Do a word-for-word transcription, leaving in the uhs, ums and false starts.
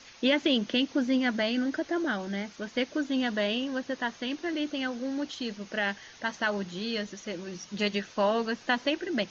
E assim, quem cozinha bem nunca tá mal, né? Se você cozinha bem, você tá sempre ali, tem algum motivo pra passar o dia, se você, o dia de folga, você tá sempre bem.